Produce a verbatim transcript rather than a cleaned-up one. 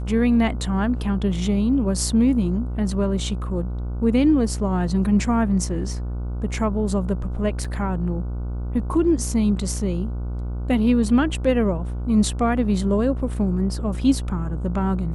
During that time, Countess Jeanne was smoothing as well as she could, with endless lies and contrivances, the troubles of the perplexed cardinal, who couldn't seem to see that he was much better off in spite of his loyal performance of his part of the bargain.